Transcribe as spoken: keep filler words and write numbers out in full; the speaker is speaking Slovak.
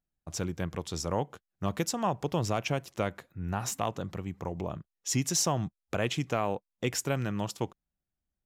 celý ten proces rok. No a keď som mal potom začať, tak nastal ten prvý problém. Síce som prečítal extrémne množstvo